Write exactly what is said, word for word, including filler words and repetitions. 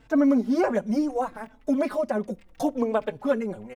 ทำไมมึงเหี้ยแบบนี้วะฮะกูไม่เข้าใจกูคบมึงมาเป็นเพื่อนได้ไงเนี่ย